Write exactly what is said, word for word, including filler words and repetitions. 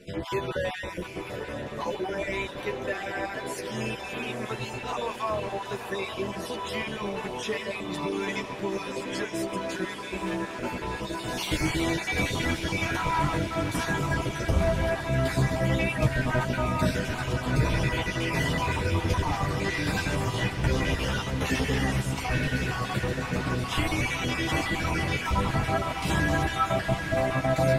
You lay awake in that scheme of all the things that you would change, but it was just a dream.